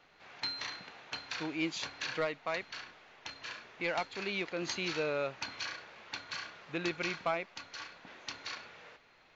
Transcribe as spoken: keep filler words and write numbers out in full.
two inch dry pipe. Here actually you can see the delivery pipe.